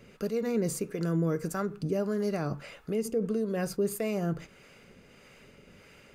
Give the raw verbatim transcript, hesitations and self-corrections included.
But it ain't a secret no more because I'm yelling it out. Mister Blue messed with Sam.